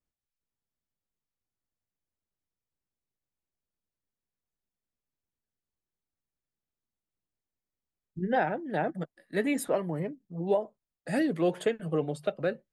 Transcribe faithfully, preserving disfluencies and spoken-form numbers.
نعم نعم. لدي سؤال مهم، هو هل البلوك تشين هو المستقبل؟